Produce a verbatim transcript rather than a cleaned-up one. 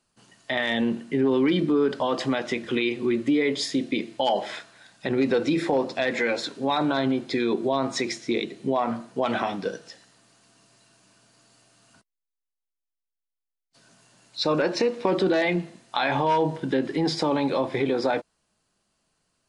and it will reboot automatically with D H C P off and with the default address one ninety-two dot one sixty-eight dot one dot one hundred. So that's it for today. I hope that installing of Helios I P